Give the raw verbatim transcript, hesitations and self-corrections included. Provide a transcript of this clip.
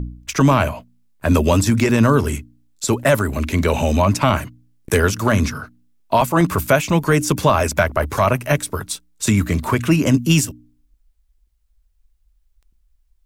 extra mile, and the ones who get in early so everyone can go home on time. There's Grainger, offering professional-grade supplies backed by product experts so you can quickly and easily